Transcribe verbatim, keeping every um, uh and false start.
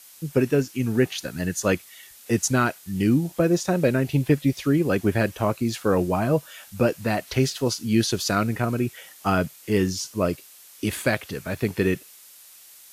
but it does enrich them. And it's like, it's not new by this time, by nineteen fifty-three, like we've had talkies for a while, but that tasteful use of sound in comedy uh, is like effective. I think that it